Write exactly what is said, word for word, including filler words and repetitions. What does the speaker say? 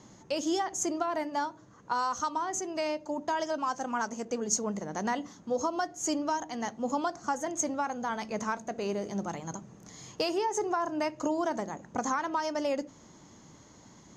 Yahya Sinwar എന്ന ഹമാസിന്റെ കൂട്ടാളികൾ മാത്രമാണ് അദ്ദേഹത്തെ വിളിച്ചുകൊണ്ടിരുന്നത്. എന്നാൽ മുഹമ്മദ് സിൻവാർ എന്ന മുഹമ്മദ് ഹസൻ സിൻവാർ എന്താണ് യഥാർത്ഥ പേര് എന്ന് പറയുന്നത്. യഹിയ സിൻവാറിന്റെ ക്രൂരതകൾ പ്രധാനമായും വല്ല